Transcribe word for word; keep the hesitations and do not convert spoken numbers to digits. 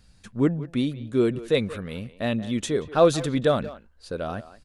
would be good thing for me, and you too. How is it to be done? Said I.